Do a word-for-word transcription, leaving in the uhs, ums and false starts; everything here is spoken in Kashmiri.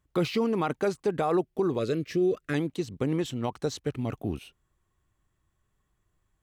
کٔششِ ہُنٛد مرکَز تہٕ ڈالُک کُل وزن چھُ امہِ کِس بٔنمِس نۄقطس پٮ۪ٹھ مرکوز۔